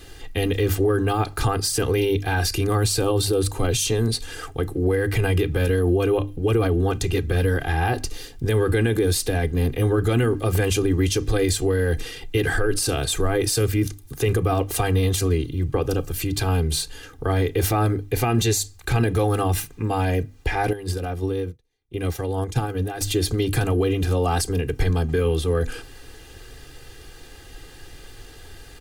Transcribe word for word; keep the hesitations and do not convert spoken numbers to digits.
And if we're not constantly asking ourselves those questions, like, where can I get better? What do I, what do I want to get better at? Then we're going to go stagnant, and we're going to eventually reach a place where it hurts us, right? So if you think about financially, you brought that up a few times, right? If I'm, if I'm just kind of going off my patterns that I've lived, you know, for a long time, and that's just me kind of waiting to the last minute to pay my bills, or